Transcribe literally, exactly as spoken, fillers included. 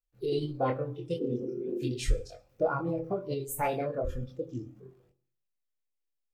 এই বাটনটিতে ক্লিক করলে ফিনিশ হয়ে যাবে। তো আমি এখন এই সাইন আউট অপশনটিতে ক্লিক করব।